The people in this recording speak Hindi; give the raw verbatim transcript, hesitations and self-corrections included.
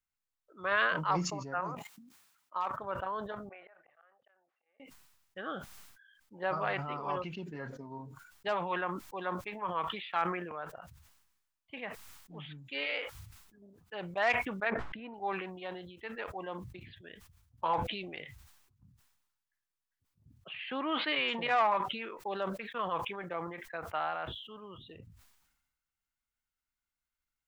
मैं तो वही आपको चीज़ है ना। बताऊँ आपको बताऊँ जब मेजर ध्यानचंद थे, है ना? जब हाँ, आई हाँ, थिंक हॉकी के प्लेयर थे वो। जब ओलम ओलंपिक में हॉकी शामिल हुआ था, ठीक है? उसके बैक टू बैक तीन गोल्ड इंडिया ने जीते थे ओलंपिक्स में, हॉकी में। शुरू से इंडिया हॉकी ओलंपिक्स में हॉकी में डोमिनेट करता आ रहा, शुरू से।